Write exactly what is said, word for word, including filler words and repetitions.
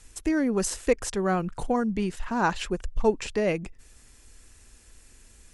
theory was fixed around corned beef hash with poached egg.